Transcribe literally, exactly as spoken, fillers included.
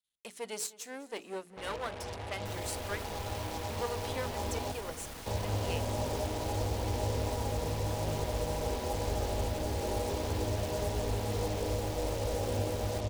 If it is true that you have no one to defend your spring, you will appear ridiculous and humiliating.